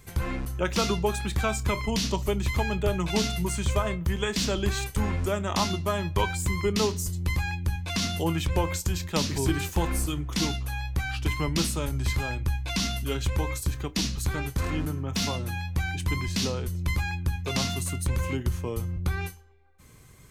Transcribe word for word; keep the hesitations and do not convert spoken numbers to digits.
Ja klar, du boxst mich krass kaputt, doch wenn ich komme in deine Hut, muss ich weinen, wie lächerlich du deine Arme beim Boxen benutzt. Und ich box dich kaputt. Ich seh dich fotze im Club, stech mein Messer in dich rein. Ja, ich box dich kaputt, bis keine Tränen mehr fallen. Ich bin dich leid, danach wirst du zum Pflegefall.